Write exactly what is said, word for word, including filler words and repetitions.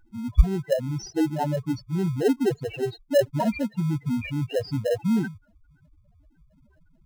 Lieutenant Evans stayed down at his field local officials like Marshall T V Commissioner Jesse Beltran.